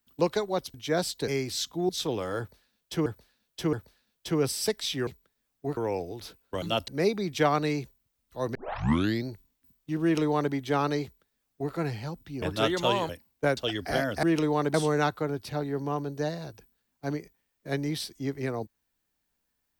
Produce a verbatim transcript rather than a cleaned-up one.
Look at what's suggested. A school counselor to to to a six-year-old. Right. Not maybe Johnny or Green. You really want to be Johnny? We're going to help you. And tell your tell mom. You, that tell your parents. I really want to be. And we're not going to tell your mom and dad. I mean, and you you you know.